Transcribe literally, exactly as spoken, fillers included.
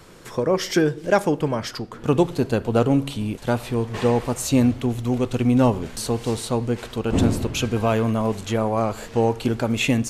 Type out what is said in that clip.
W Choroszczy Rafał Tomaszczuk. Produkty te, podarunki trafią do pacjentów długoterminowych. Są to osoby, które często przebywają na oddziałach po kilka miesięcy.